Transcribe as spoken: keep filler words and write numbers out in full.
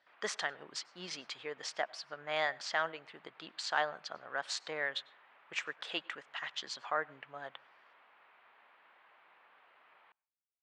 This time it was easy to hear the steps of a man sounding through the deep silence on the rough stairs, which were caked with patches of hardened mud.